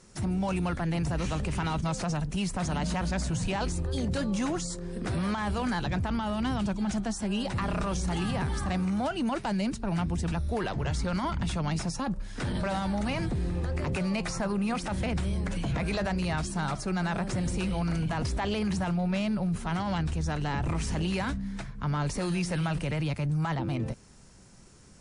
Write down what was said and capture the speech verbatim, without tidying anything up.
Estem molt i molt pendents de tot el que fan els nostres artistes a les xarxes socials i tot just Madonna, la cantant Madonna, doncs ha començat a seguir a Rosalía. Estarem molt i molt pendents per una possible col·laboració, no? Això mai se sap. Però de moment aquest nexe d'unió està fet. Aquí la tenies, el seu Nanarrac cent cinc, un dels talents del moment, un fenomen que és el de Rosalía, amb el seu disc El Mal Querer i aquest Malamente.